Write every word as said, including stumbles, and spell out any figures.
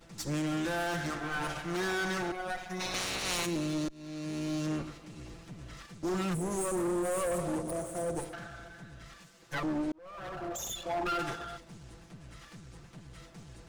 بسم الله الرحمن الرحيم قل هو الله أحد الله الصمد